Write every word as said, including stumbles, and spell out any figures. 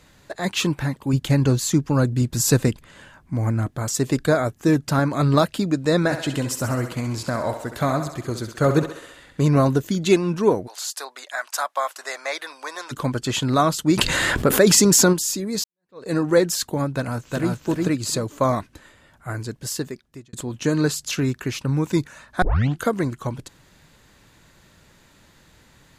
The action-packed weekend of Super Rugby Pacific. Moana Pacifica are third time unlucky with their match against the Hurricanes now off the cards because of COVID. Meanwhile, the Fijian Drua will still be amped up after their maiden win in the competition last week, but facing some serious battle in a red squad that are three for three so far. R N Z Pacific digital journalist Sri Krishnamurthy have been covering the competition.